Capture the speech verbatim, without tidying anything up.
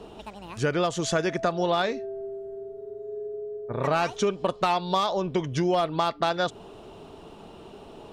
Jadi langsung saja kita mulai. Racun pertama untuk Juan, matanya